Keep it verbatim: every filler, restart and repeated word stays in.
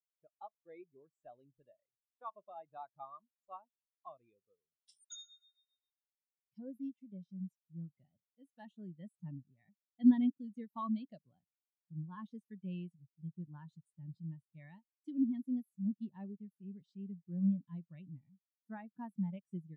to upgrade your selling today. Shopify.com slash Audiobird. Cozy traditions feel good, especially this time of year. And that includes your fall makeup look. From lashes for days with liquid lash extension mascara to enhancing a smoky eye with your favorite shade of brilliant eye brightener. Thrive Causemetics is your